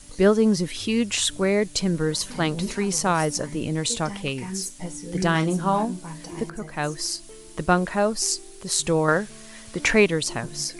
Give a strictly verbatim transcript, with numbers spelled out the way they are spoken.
Buildings of huge squared timbers flanked three sides of the inner stockades: the dining hall, the cookhouse, the bunkhouse, the store, the trader's house.